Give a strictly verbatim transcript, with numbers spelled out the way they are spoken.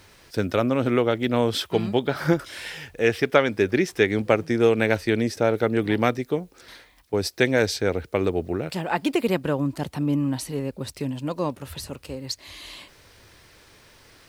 Centrándonos en lo que aquí nos convoca, uh-huh. es ciertamente triste que un partido negacionista del cambio climático pues tenga ese respaldo popular. Claro, aquí te quería preguntar también una serie de cuestiones, ¿no? Como profesor que eres.